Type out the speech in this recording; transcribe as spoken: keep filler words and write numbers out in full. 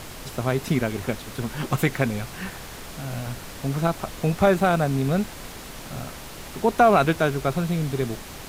화이팅이라 그래가지고 좀 어색하네요. 어, 공팔사 하나님은 어, 꽃다운 아들, 딸들과 선생님들의 목,